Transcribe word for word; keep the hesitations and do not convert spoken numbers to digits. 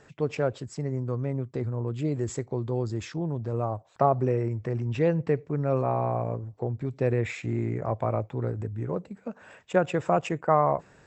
tot ceea ce ține din domeniul tehnologiei de secol douăzeci și unu, de la table inteligente până la computere și aparatură de birotică, ceea ce face ca